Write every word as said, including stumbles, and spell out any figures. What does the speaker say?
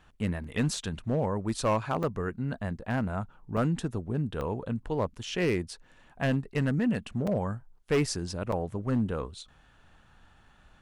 In an instant more we saw Haliburton and Anna run to the window and pull up the shades, and in a minute more faces at all the windows.